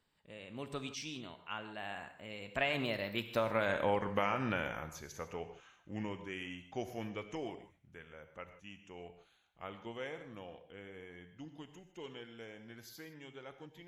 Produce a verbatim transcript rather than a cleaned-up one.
eh, molto vicino al eh, premier Viktor Orban, anzi è stato uno dei cofondatori del partito al governo, eh, dunque tutto nel, nel segno della continuità.